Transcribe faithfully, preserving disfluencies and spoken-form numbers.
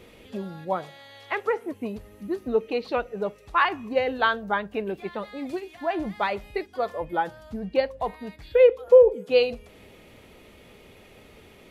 in one. Empress City, this location is a five-year land banking location in which when you buy six plots of land, you get up to triple gain